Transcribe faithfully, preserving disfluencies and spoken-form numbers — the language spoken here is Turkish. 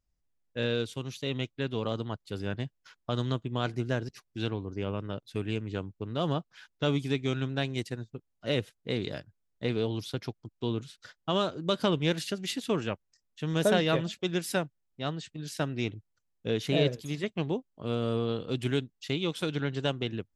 Ee, sonuçta emekliye doğru adım atacağız yani. Hanımla bir Maldivler de çok güzel olurdu. Yalan da söyleyemeyeceğim bu konuda ama tabii ki de gönlümden geçen ev, ev yani. Ev olursa çok mutlu oluruz. Ama bakalım yarışacağız. Bir şey soracağım. Şimdi mesela Tabii ki. yanlış bilirsem, yanlış bilirsem diyelim. Ee, şeyi Evet. etkileyecek mi bu? Ee, ödülün şeyi yoksa ödül önceden belli mi?